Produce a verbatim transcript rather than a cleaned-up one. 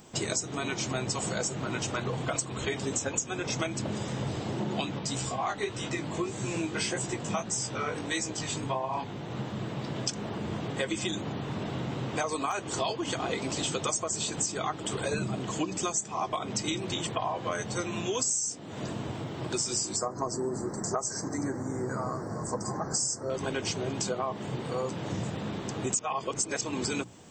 I T-Asset-Management, Software-Asset-Management, auch ganz konkret Lizenzmanagement. Und die Frage, die den Kunden beschäftigt hat, äh, im Wesentlichen war, ja, wie viel Personal brauche ich eigentlich für das, was ich jetzt hier aktuell an Grundlast habe, an Themen, die ich bearbeiten muss. Und das ist, ich sag mal so, so die klassischen Dinge wie äh, Vertragsmanagement, ja, äh, Netzwerk, im Sinne